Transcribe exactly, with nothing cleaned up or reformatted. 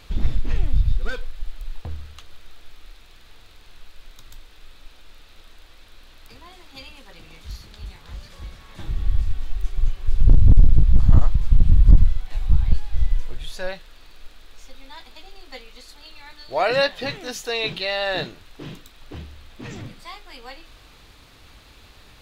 شباب You're not even hitting anybody, but you're just swinging your arms away. Huh? Never mind. What'd you say? I said you're not hitting anybody, you're just swinging your arms away. Why did I pick this thing again? Exactly, why do you...